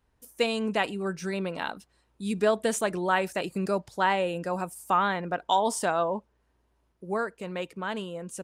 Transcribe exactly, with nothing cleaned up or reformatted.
thing that you were dreaming of. You built this like life that you can go play and go have fun, but also work and make money and support